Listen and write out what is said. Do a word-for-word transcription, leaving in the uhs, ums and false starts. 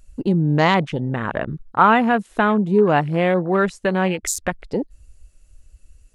Imagine, madam, I have found you a hair worse than I expected.